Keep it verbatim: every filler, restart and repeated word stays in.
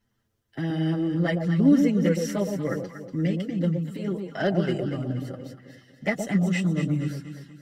um, like losing their self-worth, making them feel ugly about themselves. That's emotional abuse.